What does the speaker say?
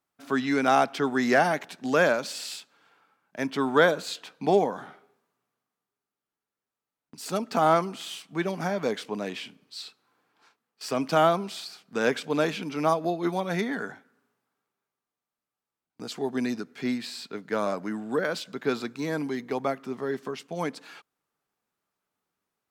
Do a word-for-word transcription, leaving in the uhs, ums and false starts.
for you and I to react less and to rest more. Sometimes we don't have explanations. Sometimes the explanations are not what we want to hear. That's where we need the peace of God. We rest because, again, we go back to the very first points.